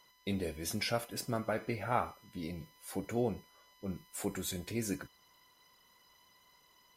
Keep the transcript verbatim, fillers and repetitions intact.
In der Wissenschaft ist man bei pH wie in Photon und Photosynthese geblieben.